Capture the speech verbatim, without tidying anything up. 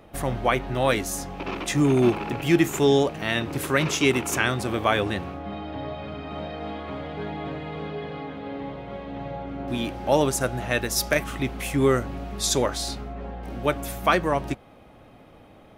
from white noise to the beautiful and differentiated sounds of a violin. We all of a sudden had a spectrally pure source. What fiber optic